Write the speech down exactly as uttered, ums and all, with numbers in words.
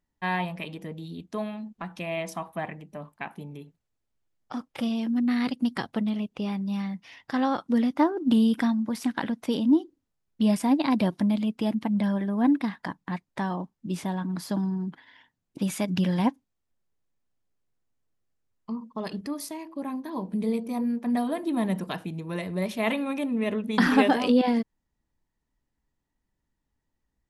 yang kayak gitu dihitung pakai software gitu, Kak Vindi. Oke, menarik nih Kak penelitiannya. Kalau boleh tahu di kampusnya Kak Lutfi ini biasanya ada penelitian pendahuluan kah Kak? Atau bisa langsung riset di lab? Oh, kalau itu saya kurang tahu. Penelitian pendahuluan gimana tuh Kak Vindi? Boleh boleh sharing mungkin biar lebih juga Oh tahu. iya,